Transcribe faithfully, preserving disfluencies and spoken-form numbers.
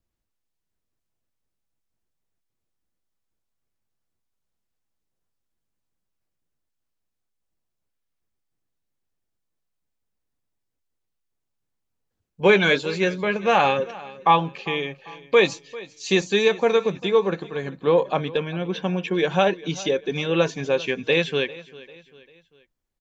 Bueno, eso sí es verdad, aunque, pues, sí estoy de acuerdo contigo porque, por ejemplo, a mí también me gusta mucho viajar y sí he tenido la sensación de eso, de